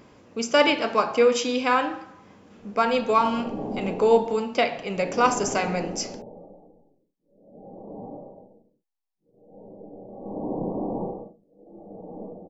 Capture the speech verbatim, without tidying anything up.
we studied about Teo Chee Hean, Bani Buang and Goh Boon Teck in the class assignment.